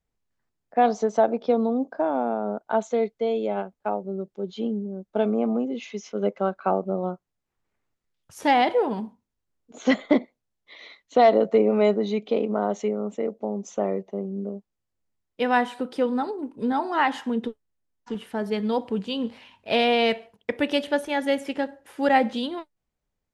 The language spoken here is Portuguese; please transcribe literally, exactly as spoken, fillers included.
Cara, você sabe que eu nunca acertei a calda do pudim? Pra mim é muito difícil fazer aquela calda lá. Sério? Sério, eu tenho medo de queimar, assim, eu não sei o ponto certo ainda. Eu acho que o que eu não, não acho muito fácil de fazer no pudim é, é porque, tipo assim, às vezes fica furadinho